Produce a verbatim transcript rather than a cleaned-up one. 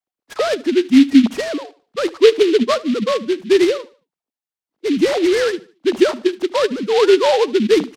Subscribe to the D C channel by clicking the button above this video. In January, the Justice Department ordered all of the vape